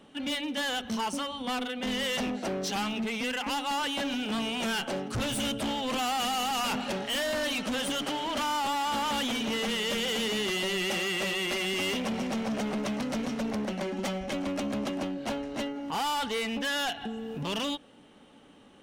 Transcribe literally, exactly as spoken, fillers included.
Mende qazıllar men Cangir ağayının közü tura, ey közü tura. Al endi burul